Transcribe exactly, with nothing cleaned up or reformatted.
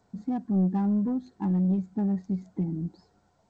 apuntant-vos a la llista d'assistents.